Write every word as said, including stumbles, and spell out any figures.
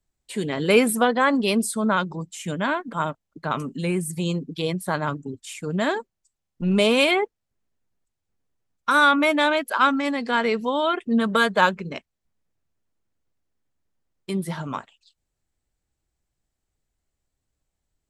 Tjuna, lezvagan gen sonagutjuna, gam lezvin gen sanagutjuna, mer ամենամեծ ամենագարևոր նպատակն է ինձ համար։